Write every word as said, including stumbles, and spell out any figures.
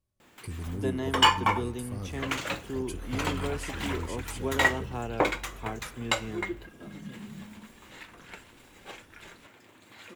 The name of the building changed to University of Guadalajara Arts Museum.